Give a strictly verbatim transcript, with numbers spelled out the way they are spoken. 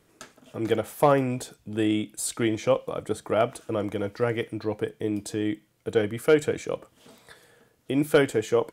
I'm going to find the screenshot that I've just grabbed and I'm going to drag it and drop it into Adobe Photoshop. In Photoshop,